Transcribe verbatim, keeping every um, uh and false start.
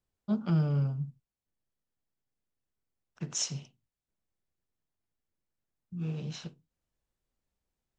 음, 그치. 이백이십.